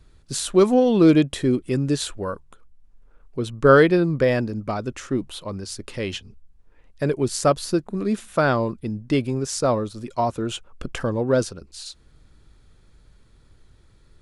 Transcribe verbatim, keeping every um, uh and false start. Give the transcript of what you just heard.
The swivel alluded to in this work was buried and abandoned by the troops on this occasion, and it was subsequently found in digging the cellars of the author's paternal residence.